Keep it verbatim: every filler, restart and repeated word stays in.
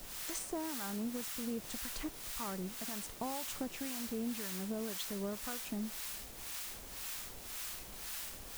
This ceremony was believed to protect the party against all treachery and danger in the village they were approaching.